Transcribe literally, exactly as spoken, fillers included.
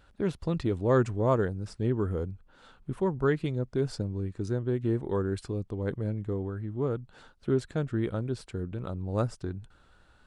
There's plenty of large water in this neighborhood. Before breaking up the assembly, Cazembe gave orders to let the white man go where he would, through his country undisturbed and unmolested.